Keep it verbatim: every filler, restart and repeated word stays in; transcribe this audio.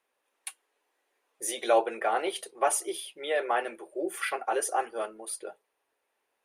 Sie glauben gar nicht, was ich mir in meinem Beruf schon alles anhören musste.